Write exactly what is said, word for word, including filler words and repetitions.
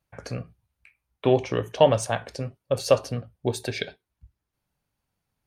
Acton, daughter of Thomas Acton of Sutton, Worcestershire.